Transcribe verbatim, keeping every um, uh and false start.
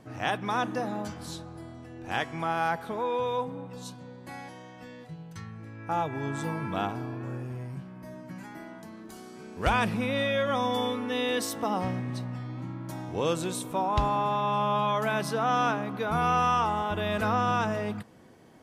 Had my doubts, packed my clothes, I was on my way. Right here on this spot was as far as I got, and I